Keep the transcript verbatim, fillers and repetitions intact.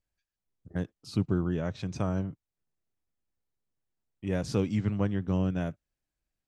right? Super reaction time. Yeah. So even when you're going at